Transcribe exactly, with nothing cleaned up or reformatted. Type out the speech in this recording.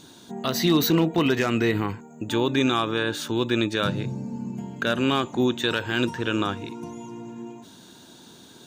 ਅਸੀਂ ਉਸ ਨੂੰ ਭੁੱਲ ਜਾਂਦੇ ਹਾਂ ਜੋ ਦਿਨ ਆਵੇ ਸੋ ਦਿਨ ਜਾਹੇ, ਕਰਨਾ ਕੂਚ ਰਹਿਣ ਥਿਰ ਨਾਹੀ।